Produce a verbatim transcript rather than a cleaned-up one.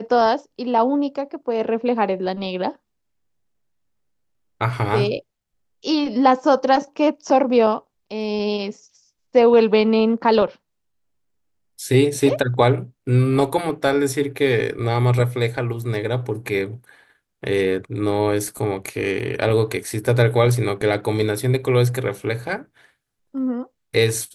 todas y la única que puede reflejar es la negra, Ajá. ¿sí? Y las otras que absorbió eh, se vuelven en calor, Sí, sí, ¿sí? tal cual. No como tal decir que nada más refleja luz negra, porque eh, no es como que algo que exista tal cual, sino que la combinación de colores que refleja Ujú. es